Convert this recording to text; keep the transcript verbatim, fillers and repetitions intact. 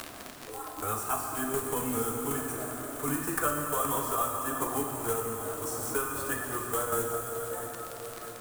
Das Hassliebe von äh, Polit Politikern, vor allem aus der AfD, verboten werden. Das ist sehr wichtig für Freiheit.